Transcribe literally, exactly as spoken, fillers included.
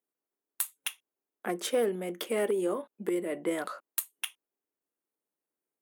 Acel med ki aryo bedo adek.